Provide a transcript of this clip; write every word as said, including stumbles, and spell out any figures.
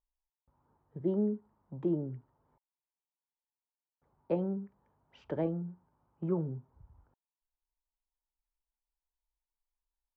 Ring, ding. Eng, streng, jung.